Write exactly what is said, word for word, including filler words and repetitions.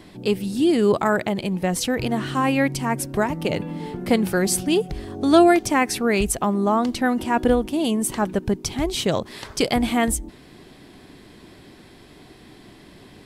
if you are an investor in a higher tax bracket. Conversely, lower tax rates on long-term capital gains have the potential to enhance